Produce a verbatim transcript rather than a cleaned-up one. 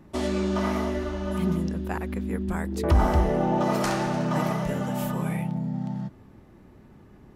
And in the back of your parked car, I could build a fort.